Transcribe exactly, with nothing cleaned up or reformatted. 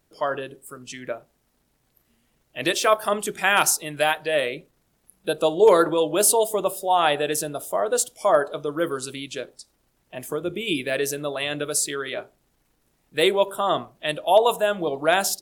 parted from Judah. And it shall come to pass in that day that the Lord will whistle for the fly that is in the farthest part of the rivers of Egypt, and for the bee that is in the land of Assyria. They will come, and all of them will rest